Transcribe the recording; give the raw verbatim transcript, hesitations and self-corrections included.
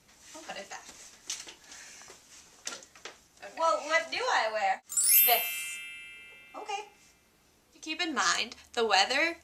I'll put it back. Okay. Well, what do I wear? This. Okay. Keep in mind, the weather